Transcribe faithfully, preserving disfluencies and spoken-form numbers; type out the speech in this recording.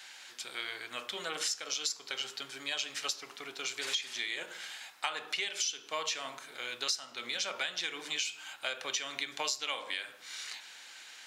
No, tunel w Skarżysku, także w tym wymiarze infrastruktury też wiele się dzieje, ale pierwszy pociąg do Sandomierza będzie również pociągiem po Zdrowie.